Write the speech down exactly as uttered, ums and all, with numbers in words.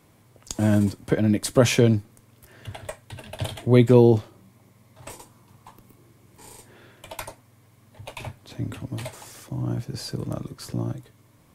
and put in an expression, wiggle, ten comma five, let's see what that looks like.